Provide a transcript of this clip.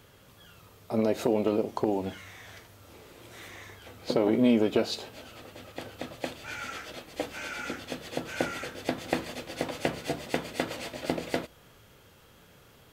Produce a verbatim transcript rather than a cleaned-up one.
and they formed a little corner. So we can either just